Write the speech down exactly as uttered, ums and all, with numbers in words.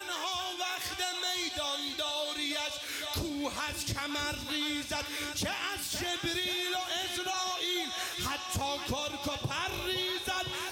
ها وقت میدانداریش کوه از کمر ریزد که از جبریل و اسرائیل حتی کرک و پر ریزد.